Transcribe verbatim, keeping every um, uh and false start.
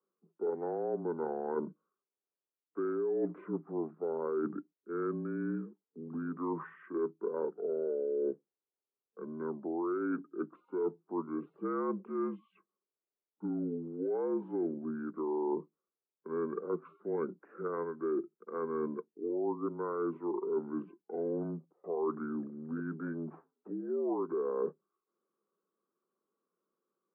phenomenon failed to provide any leadership at all. And number eight, except for DeSantis, who was a leader and an excellent candidate and an organizer of his own party leading Florida,